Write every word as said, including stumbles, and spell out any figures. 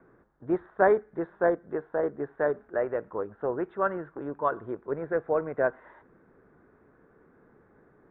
this side, this side, this side, this side, like that going. So which one is you call hip? When you say four meter,